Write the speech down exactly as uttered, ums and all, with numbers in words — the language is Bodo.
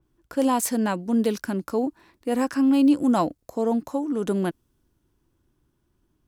खोला सोनाब बुन्देलखन्दखौ देरहाखांनायनि उनाव खरंखौ लुदोंमोन।